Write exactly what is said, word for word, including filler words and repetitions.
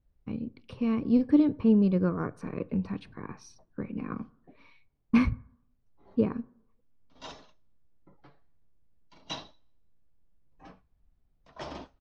I can't, you couldn't pay me to go outside and touch grass right now. Yeah.